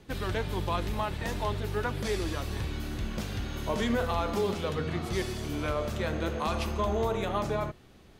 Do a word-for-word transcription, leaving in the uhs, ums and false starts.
Product को बाजी मारते हैं, कौन से प्रोडक्ट फेल हो जाते हैं। अभी मैं आर्गोस लेबोरेटरी के अंदर आ चुका हूँ और यहाँ पे आप